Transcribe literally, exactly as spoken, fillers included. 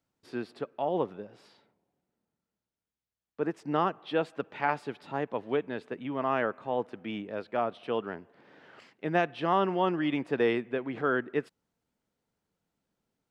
to all of this. But it's not just the passive type of witness that you and I are called to be as God's children. In that John one reading today that we heard, it's